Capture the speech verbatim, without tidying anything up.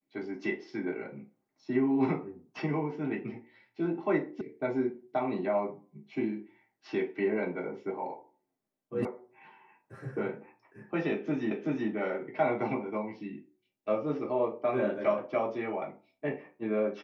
就是解释的人几乎嗯几乎是零，就是会，但是当你要去写别人的时候，对，会写自己自己的看得懂的东西，然后这时候当你交对啊对啊，交接完，哎，你的